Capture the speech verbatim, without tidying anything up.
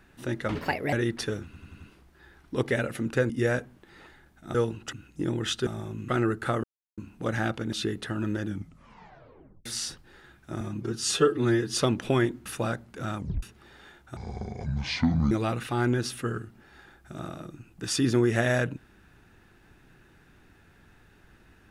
I think I'm quite ready. ready to look at it from ten yet. Uh, still, you know, we're still um, trying to recover what happened in the N C double A tournament, and um, but certainly at some point, reflect uh, uh, a lot of fondness for uh, the season we had.